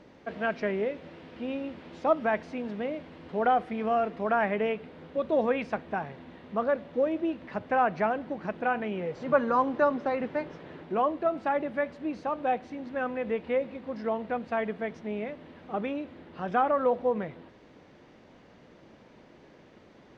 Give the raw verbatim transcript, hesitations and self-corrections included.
रखना चाहिए कि सब वैक्सीन्स में थोड़ा फीवर, थोड़ा हेडेक वो तो हो ही सकता है, मगर कोई भी खतरा, जान को खतरा नहीं है। जी, पर long term side effects long term side effects भी सब वैक्सीन्स में हमने देखे कि कुछ लॉन्ग टर्म साइड इफ़ेक्ट्स नहीं है। अभी हज़ारों लोगों में